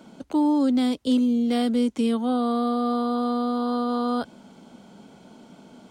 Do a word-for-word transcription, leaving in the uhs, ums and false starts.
إلا ابتغاء